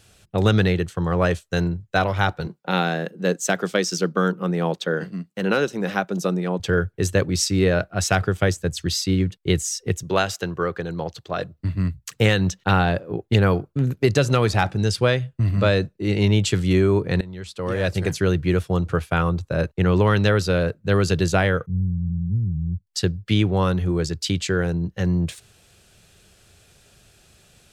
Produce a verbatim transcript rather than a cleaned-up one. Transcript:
eliminated from our life, then that'll happen. Uh, that sacrifices are burnt on the altar. Mm-hmm. And another thing that happens on the altar is that we see a, a sacrifice that's received. It's it's blessed and broken and multiplied. Mm-hmm. And, uh, you know, it doesn't always happen this way, mm-hmm. but in each of you and in your story, yeah, I think right. it's really beautiful and profound that, you know, Lauren, there was a there was a desire to be one who was a teacher and and